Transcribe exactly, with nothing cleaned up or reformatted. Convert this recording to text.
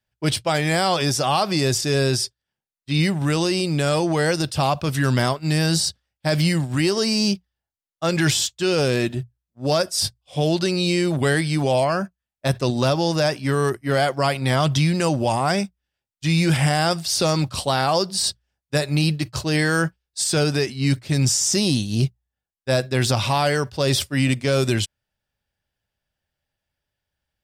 which by now is obvious, is, do you really know where the top of your mountain is? Have you really understood what's holding you where you are at the level that you're you're at right now? Do you know why? Do you have some clouds that need to clear so that you can see that there's a higher place for you to go? There's